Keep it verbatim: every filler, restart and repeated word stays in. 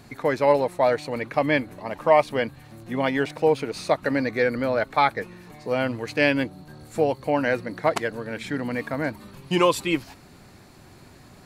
Decoys out a little farther, so when they come in on a crosswind, you want yours closer to suck them in to get in the middle of that pocket. So then we're standing in full corn that hasn't been cut yet, and we're going to shoot them when they come in. You know, Steve,